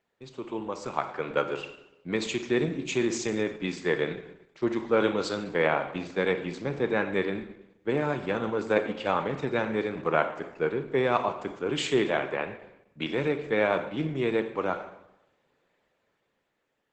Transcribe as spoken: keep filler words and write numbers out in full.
tutulması hakkındadır. Mescitlerin içerisini bizlerin, çocuklarımızın veya bizlere hizmet edenlerin veya yanımızda ikamet edenlerin bıraktıkları veya attıkları şeylerden bilerek veya bilmeyerek bırak